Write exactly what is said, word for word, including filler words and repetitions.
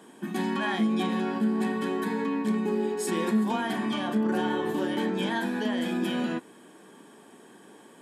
на нет. Сегодня правы нет, да нет.